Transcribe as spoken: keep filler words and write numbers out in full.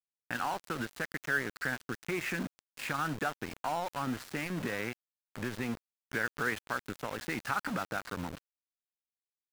and also the Secretary of Transportation, Sean Duffy, all on the same day visiting various parts of Salt Lake City. Talk about that for a moment.